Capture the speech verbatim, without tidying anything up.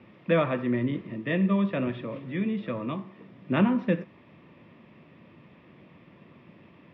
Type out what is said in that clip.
でははじめに伝道者の書じゅうに章のなな節